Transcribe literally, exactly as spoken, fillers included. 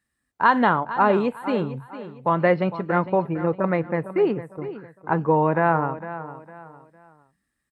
Ah, não. Aí sim. Quando é gente branca ouvindo, eu também penso isso. Agora,